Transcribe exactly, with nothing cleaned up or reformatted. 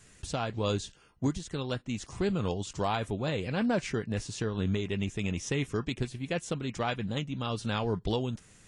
side was, we're just going to let these criminals drive away. And I'm not sure it necessarily made anything any safer, because if you got somebody driving ninety miles an hour, blowing